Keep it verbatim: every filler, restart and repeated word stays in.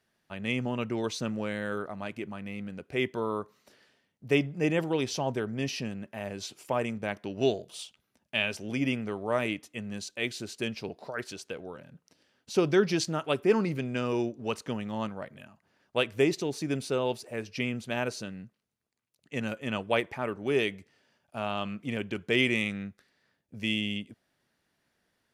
my name on a door somewhere. I might get my name in the paper. They they never really saw their mission as fighting back the wolves, as leading the right in this existential crisis that we're in. So they're just not, like, they don't even know what's going on right now. Like, they still see themselves as James Madison in a in a white powdered wig, um, you know, debating the